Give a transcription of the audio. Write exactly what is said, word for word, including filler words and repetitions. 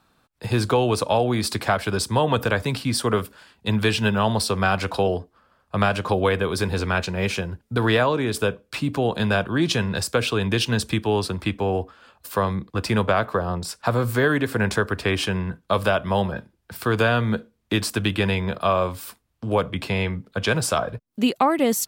his goal was always to capture this moment that I think he sort of envisioned in almost a magical a magical way that was in his imagination. The reality is that people in that region, especially indigenous peoples and people from Latino backgrounds, have a very different interpretation of that moment. For them, it's the beginning of what became a genocide. The artist